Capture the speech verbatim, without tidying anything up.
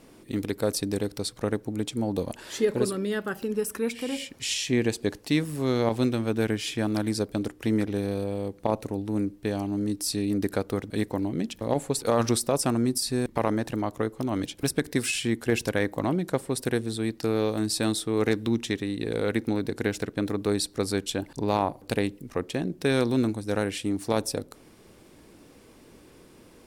implicații directe asupra Republicii Moldova. Și economia Res- va fi în descreștere? Și, și respectiv, având în vedere și analiza pentru primele patru luni pe anumiți indicatori economici, au fost ajustați anumiți parametri macroeconomici. Respectiv și creșterea economică a fost revizuită în sensul reducerii ritmului de creștere pentru doisprezece la trei la sută, luând în considerare și inflația